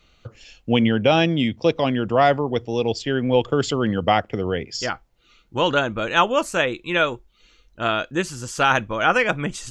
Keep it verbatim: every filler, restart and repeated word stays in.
When you're done, you click on your driver with the little steering wheel cursor, and you're back to the race. Yeah. Well done, bud. I will say, you know, uh, this is a sidebar. I think I've mentioned